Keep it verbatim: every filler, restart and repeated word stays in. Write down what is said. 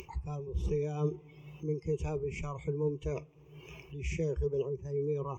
أحكام الصيام من كتاب الشرح الممتع للشيخ ابن عثيمين